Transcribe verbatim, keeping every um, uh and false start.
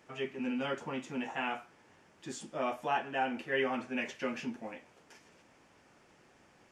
object and then another twenty-two and a half to uh, flatten it out and carry on to the next junction point.